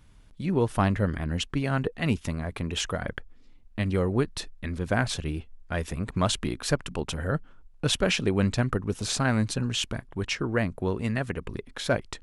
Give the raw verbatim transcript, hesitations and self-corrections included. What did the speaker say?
You will find her manners beyond anything I can describe, and your wit and vivacity, I think, must be acceptable to her, especially when tempered with the silence and respect which her rank will inevitably excite.